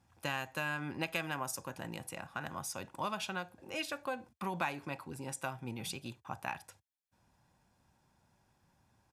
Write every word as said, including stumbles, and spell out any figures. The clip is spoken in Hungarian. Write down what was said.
Tehát um, nekem nem az szokott lenni a cél, hanem az, hogy olvassanak, és akkor próbáljuk meghúzni ezt a minőségi határt.